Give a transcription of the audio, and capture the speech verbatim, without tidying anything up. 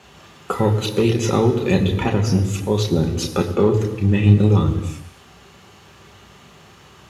Cork's bait is out and Patterson force lands, but both remain alive.